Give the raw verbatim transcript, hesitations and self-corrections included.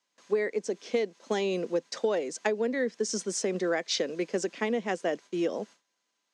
where it's a kid playing with toys. I wonder if this is the same direction, because it kind of has that feel.